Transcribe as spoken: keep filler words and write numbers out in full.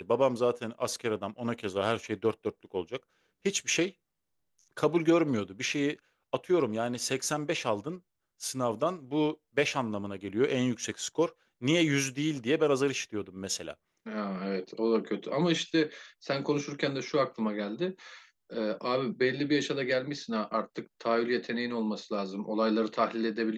Babam zaten asker adam, ona keza her şey dört dörtlük olacak. Hiçbir şey kabul görmüyordu. Bir şeyi atıyorum yani seksen beş aldın sınavdan, bu beş anlamına geliyor en yüksek skor. Niye yüz değil diye ben azar işitiyordum mesela. Ya, evet, o da kötü. Ama işte sen konuşurken de şu aklıma geldi. Ee, abi belli bir yaşa da gelmişsin ha, artık tahayyül yeteneğin olması lazım. Olayları tahlil edebil